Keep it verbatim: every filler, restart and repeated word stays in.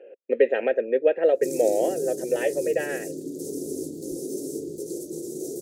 มันเป็นสามัญสำนึกว่าถ้าเราเป็นหมอเราทำร้ายเขาไม่ได้